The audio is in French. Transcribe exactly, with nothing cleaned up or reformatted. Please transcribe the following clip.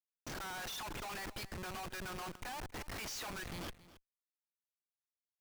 champion olympique quatre-vingt-deux quatre-vingt-quatorze, Christian me dit